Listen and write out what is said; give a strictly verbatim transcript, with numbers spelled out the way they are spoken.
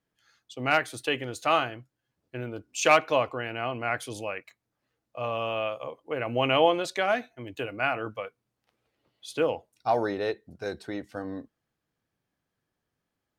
So Max was taking his time, and then the shot clock ran out, and Max was like, uh, oh, wait, I'm one oh on this guy? I mean, it didn't matter, but still. I'll read it. The tweet from